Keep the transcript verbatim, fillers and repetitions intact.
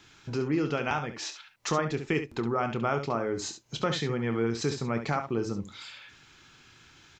The real dynamics, trying to fit the random outliers, especially when you have a system like capitalism,